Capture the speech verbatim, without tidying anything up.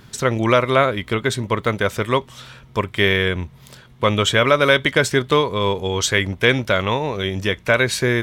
estrangularla, y creo que es importante hacerlo porque cuando se habla de la épica es cierto, o, o se intenta, ¿no?, inyectar ese